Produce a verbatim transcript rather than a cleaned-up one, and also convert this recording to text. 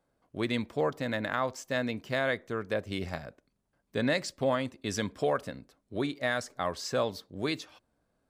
with important and outstanding character that he had. The next point is important. We ask ourselves which